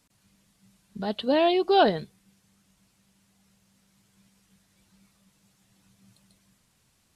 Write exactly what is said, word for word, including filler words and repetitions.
But where are you going?